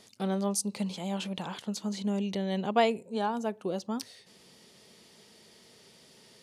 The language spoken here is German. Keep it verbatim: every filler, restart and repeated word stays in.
Und ansonsten könnte ich eigentlich auch schon wieder achtundzwanzig neue Lieder nennen. Aber ja, sag du erstmal.